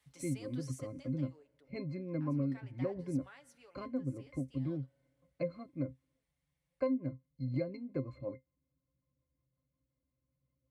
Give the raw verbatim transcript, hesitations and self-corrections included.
ꯁꯤ ꯌꯣꯟꯕ ꯗꯨꯀꯥꯟ ꯑꯗꯨꯅ ꯍꯦꯟꯖꯤꯟꯅ ꯃꯃꯜ ꯂꯧꯗꯨꯅ ꯀꯥꯟꯅꯕ ꯂꯧꯊꯣꯛꯄꯗꯨ ꯑꯩꯍꯥꯛꯅ ꯀꯟꯅ ꯌꯥꯅꯤꯡꯗꯕ ꯐꯥꯎꯏ꯫